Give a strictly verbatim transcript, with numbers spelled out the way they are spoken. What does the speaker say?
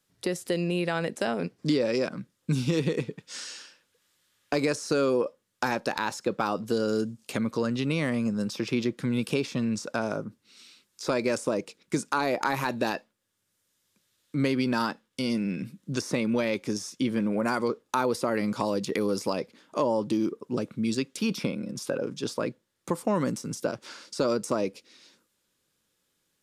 just a need on its own. Yeah, yeah. I guess so. I have to ask about the chemical engineering and then strategic communications. Uh, so I guess like, because I, I had that maybe not in the same way, because even when I, I was starting in college, it was like, oh, I'll do like music teaching instead of just like performance and stuff. So it's like,